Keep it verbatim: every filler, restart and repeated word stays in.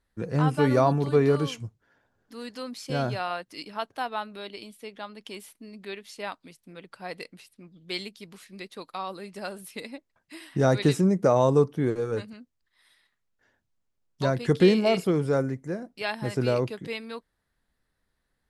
Ve Aa, Enzo ben onu yağmurda yarış duydum. mı? Duyduğum şey Yani ya. T- Hatta ben böyle Instagram'da kesitini görüp şey yapmıştım. Böyle kaydetmiştim. Belli ki bu filmde çok ağlayacağız diye. ya Öyle. kesinlikle ağlatıyor, Hı evet. hı. O Ya peki köpeğin e, varsa özellikle, yani hani mesela bir o kö- köpeğim yok.